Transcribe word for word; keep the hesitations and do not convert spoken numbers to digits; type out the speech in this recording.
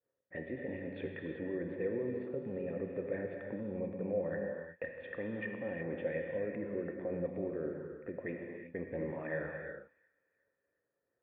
As if in answer to his words, there rose suddenly out of the vast gloom of the moor that strange cry which I had already heard upon the border, the great Crimpen lyre.